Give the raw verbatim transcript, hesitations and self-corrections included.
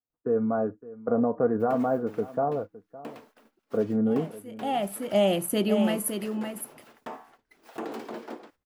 ser mais, para não autorizar mais essa escala? Para diminuir? É, é, é seria uma, seria uma